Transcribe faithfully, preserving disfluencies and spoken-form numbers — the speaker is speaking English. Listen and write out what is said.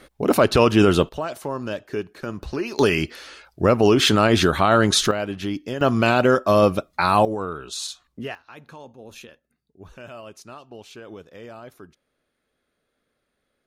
What if I told you there's a platform that could completely revolutionize your hiring strategy in a matter of hours? Yeah, I'd call it bullshit. Well, it's not bullshit with A I for